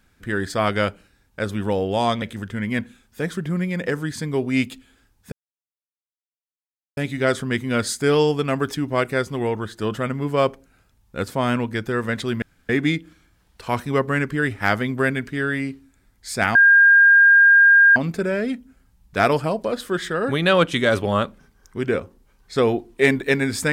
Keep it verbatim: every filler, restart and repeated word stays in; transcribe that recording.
Piri saga as we roll along. Thank you for tuning in. Thanks for tuning in every single week. Thank you guys for making us still the number two podcast in the world. We're still trying to move up. That's fine. We'll get there eventually. Maybe talking about Brandon Piri, having Brandon Piri sound today, that'll help us for sure. We know what you guys want. We do. So, and, and it's